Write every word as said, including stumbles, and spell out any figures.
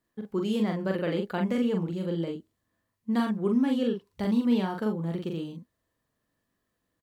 புதிய நண்பர்களை கண்டறிய முடியவில்லை. நான் உண்மையில் தனிமையாக உணர்கிறேன்.